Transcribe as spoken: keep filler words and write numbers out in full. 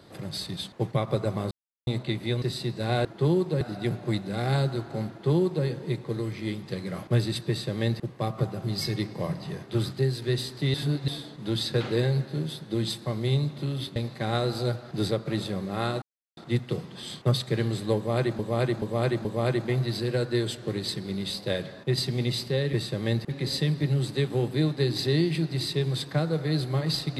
Francisco, o Papa da Amazônia, que viu a necessidade toda de um cuidado com toda a ecologia integral, mas especialmente o Papa da Misericórdia, dos desvestidos, dos sedentos, dos famintos em casa, dos aprisionados, de todos. Nós queremos louvar e louvar e louvar e louvar e bendizer a Deus por esse ministério. Esse ministério, especialmente, que sempre nos devolveu o desejo de sermos cada vez mais seguidores